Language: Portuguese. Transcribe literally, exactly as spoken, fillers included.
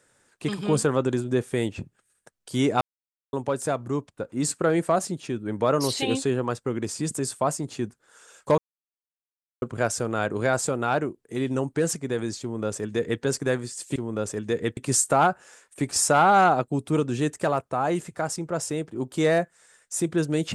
O que, que o Uhum. conservadorismo defende? Que a não pode ser abrupta. Isso pra mim faz sentido. Embora eu não se- eu Sim. seja mais progressista, isso faz sentido. Qual que é o pro reacionário? O reacionário, ele não pensa que deve existir mudança. Ele, de- ele pensa que deve existir mudança. Ele, de- ele tem que estar, fixar a cultura do jeito que ela tá e ficar assim pra sempre. O que é simplesmente